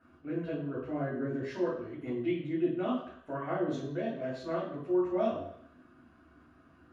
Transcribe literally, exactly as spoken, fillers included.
Linton replied rather shortly, "Indeed you did not, for I was in bed last night before twelve."